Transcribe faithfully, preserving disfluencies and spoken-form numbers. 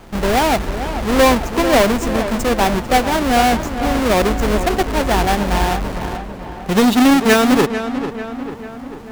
인데요. 물론 북극리 어린이집이 근처에 많이 있다고 하면 북극리 어린이집을 선택하지 않았나. 대전시는 대안으로